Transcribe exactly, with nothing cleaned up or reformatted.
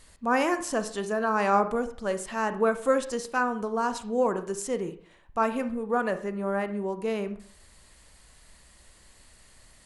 My ancestors and I our birthplace had, where first is found the last ward of the city, by him who runneth in your annual game.